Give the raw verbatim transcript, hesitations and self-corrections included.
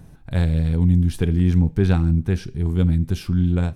è un industrialismo pesante e ovviamente sul